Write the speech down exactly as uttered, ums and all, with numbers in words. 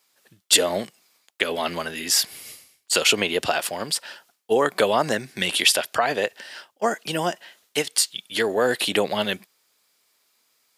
don't go on one of these social media platforms, or go on them, make your stuff private. Or, you know what, if it's your work, you don't want to